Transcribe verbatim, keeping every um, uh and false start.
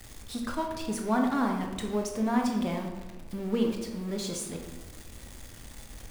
He cocked his one eye up towards the nightingale and winked maliciously.